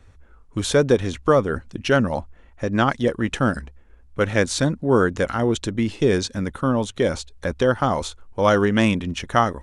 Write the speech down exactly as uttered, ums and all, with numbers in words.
who said that his brother, the general, had not yet returned, but had sent word that I was to be his and the colonel's guest at their house while I remained in Chicago.